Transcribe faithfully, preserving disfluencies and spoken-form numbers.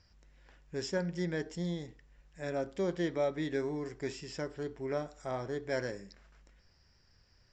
Le samedi matin, era tot e babi de ur que s'y sacrepula a reparer.